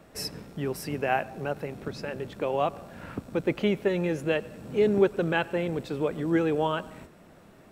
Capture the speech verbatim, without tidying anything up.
you'll see that methane percentage go up. But the key thing is that in with the methane, which is what you really want,